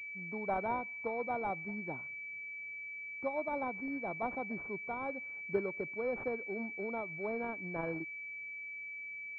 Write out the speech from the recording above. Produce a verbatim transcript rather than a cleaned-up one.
durará toda la vida. Toda la vida vas a disfrutar de lo que puede ser un, una buena nalga.